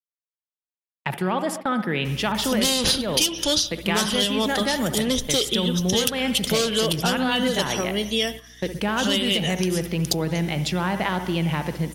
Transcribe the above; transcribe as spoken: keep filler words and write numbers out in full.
After all this conquering, Joshua is healed, but God says he's not done with him. There's still more land to take, so he's not allowed to die yet. But God will do the heavy lifting for them and drive out the inhabitants